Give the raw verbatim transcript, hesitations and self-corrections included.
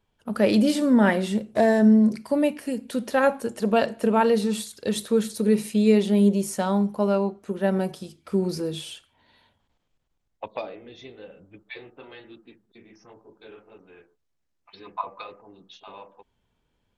Ok, e diz-me mais, hum, como é que tu trata, traba- trabalhas as, as tuas fotografias em edição? Qual é o programa que, que usas? Opa, imagina, depende também do tipo de edição que eu queira fazer. Por exemplo, há bocado quando eu te estava a falar.